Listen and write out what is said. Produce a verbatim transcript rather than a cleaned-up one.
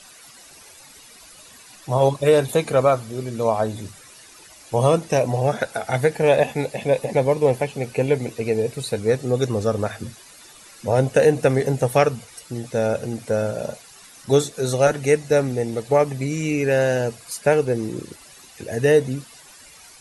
ما هو هي الفكره بقى، بيقول اللي هو عايزه. ما هو انت ما هو إح- على فكره احنا احنا احنا برضو ما ينفعش نتكلم من الايجابيات والسلبيات من وجهه نظرنا احنا. ما هو انت انت م- انت فرد. انت انت جزء صغير جدا من مجموعه كبيره بتستخدم الاداه دي.